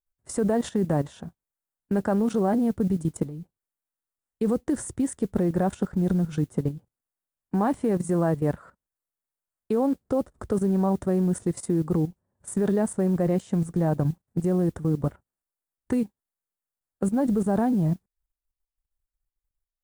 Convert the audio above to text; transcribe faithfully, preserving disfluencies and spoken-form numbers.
Все дальше и дальше. На кону желание победителей. И вот ты в списке проигравших мирных жителей. Мафия взяла верх. И он, тот, кто занимал твои мысли всю игру, сверля своим горящим взглядом, делает выбор. Ты. Знать бы заранее,